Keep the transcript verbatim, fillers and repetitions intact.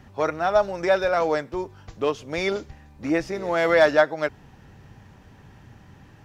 Jornada Mundial de la Juventud dos mil diecinueve allá con el